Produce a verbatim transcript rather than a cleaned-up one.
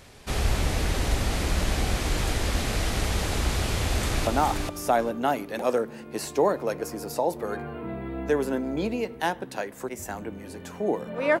Banach, Silent Night, and other historic legacies of Salzburg, there was an immediate appetite for a Sound of Music tour. We are